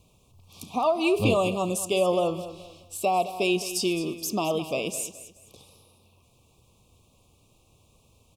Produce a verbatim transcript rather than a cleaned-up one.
How are you feeling on the scale of sad face to smiley face?